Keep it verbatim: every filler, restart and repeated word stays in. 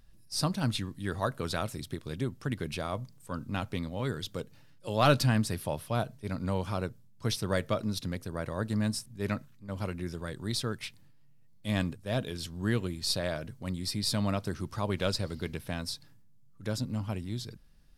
sometimes you, your heart goes out to these people. They do a pretty good job for not being lawyers, but a lot of times they fall flat. They don't know how to push the right buttons to make the right arguments. They don't know how to do the right research. And that is really sad when you see someone out there who probably does have a good defense who doesn't know how to use it.